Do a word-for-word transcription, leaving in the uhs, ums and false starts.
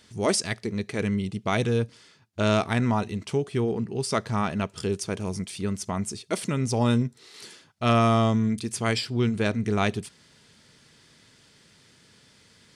Voice Acting Academy, die beide äh, einmal in Tokio und Osaka in April zwanzig vierundzwanzig öffnen sollen. Ähm, die zwei Schulen werden geleitet